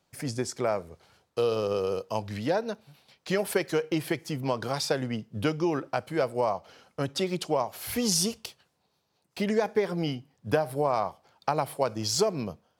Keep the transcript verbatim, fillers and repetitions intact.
fils d'esclaves euh, en Guyane, qui ont fait qu'effectivement, grâce à lui, De Gaulle a pu avoir un territoire physique qui lui a permis d'avoir à la fois des hommes